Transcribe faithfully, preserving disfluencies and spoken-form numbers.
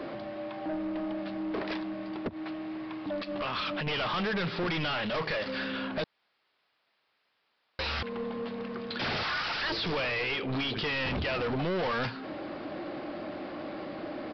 Uh, I need one hundred forty-nine. Okay. This way we can gather more.